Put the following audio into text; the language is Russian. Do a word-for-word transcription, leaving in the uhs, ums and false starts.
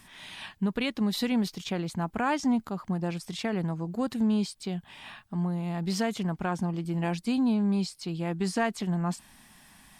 Но при этом мы все время встречались на праздниках, мы даже встречали Новый год вместе, мы обязательно праздновали день рождения вместе, я обязательно нас